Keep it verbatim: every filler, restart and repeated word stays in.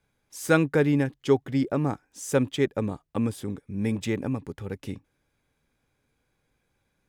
ꯁꯪꯀꯔꯤꯅ ꯆꯧꯀ꯭ꯔꯤ ꯑꯃ, ꯁꯝꯆꯦꯠ ꯑꯃ ꯑꯃꯁꯨꯡ ꯃꯤꯡꯓꯦꯟ ꯑꯃ ꯄꯨꯊꯣꯔꯛꯈꯤ꯫